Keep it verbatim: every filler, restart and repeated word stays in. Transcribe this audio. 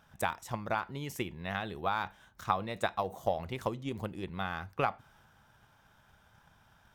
จะชำระหนี้สินนะฮะหรือว่าเขาเนี่ยจะเอาของที่เขายืมคนอื่นมากลับ